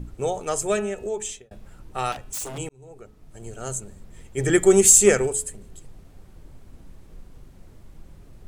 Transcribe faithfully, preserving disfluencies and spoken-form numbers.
Но название общее, а семей много, они разные. И далеко не все родственники.